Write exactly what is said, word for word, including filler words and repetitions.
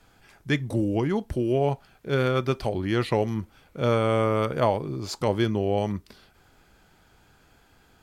Det går jo på eh, detaljer som, eh, ja, skal vi nå